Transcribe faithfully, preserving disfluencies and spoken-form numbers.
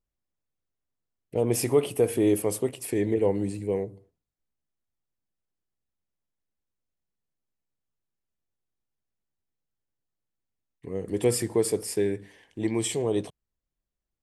Ah, mais c'est quoi qui t'a fait, enfin, c'est quoi qui te fait aimer leur musique vraiment? Ouais. Mais toi, c'est quoi ça? te- C'est l'émotion, elle est.